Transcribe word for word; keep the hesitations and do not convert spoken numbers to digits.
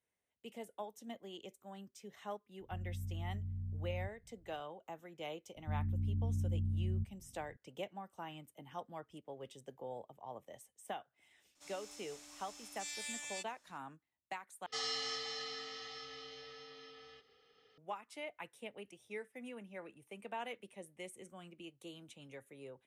because ultimately it's going to help you understand where to go every day to interact with people so that you can start to get more clients and help more people, which is the goal of all of this. So go to healthy steps with nicole dot com backslash. Watch it. I can't wait to hear from you and hear what you think about it, because this is going to be a game changer for you